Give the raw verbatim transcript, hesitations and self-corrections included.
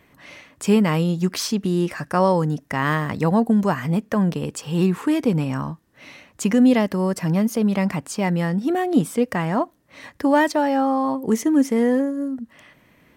제 나이 육십이 가까워 오니까 영어 공부 안 했던 게 제일 후회되네요. 지금이라도 정연쌤이랑 같이 하면 희망이 있을까요? 도와줘요. 웃음 웃음.